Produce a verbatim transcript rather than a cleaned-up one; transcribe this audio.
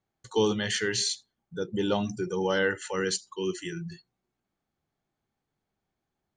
coal measures that belonged to the Wyre Forest coalfield.